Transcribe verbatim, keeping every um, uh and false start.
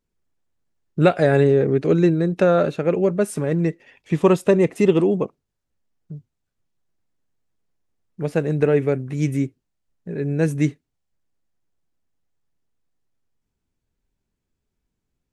لا يعني بتقول لي ان انت شغال اوبر بس، مع ان في فرص تانية كتير غير اوبر. مثلا ان درايفر، ديدي، الناس دي.